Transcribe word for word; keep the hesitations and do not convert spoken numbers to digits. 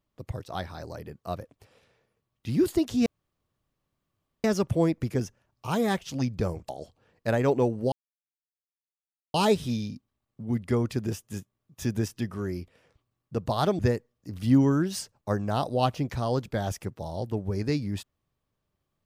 the parts I highlighted of it. Do you think he has a point? Because I actually don't. And I don't know why, why he would go to this to this degree. The bottom that viewers are not watching college basketball the way they used